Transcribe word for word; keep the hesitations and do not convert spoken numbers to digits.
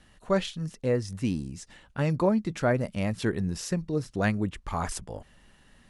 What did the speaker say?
Questions as these I am going to try to answer in the simplest language possible.